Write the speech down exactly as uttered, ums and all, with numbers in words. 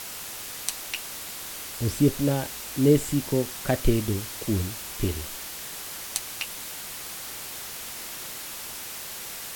Osiepna ne siko katedo kuon pile.